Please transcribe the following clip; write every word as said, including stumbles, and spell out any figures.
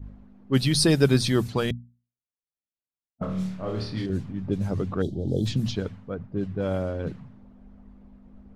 Would you say that as you were playing, um, obviously you're, you didn't have a great relationship, but did uh,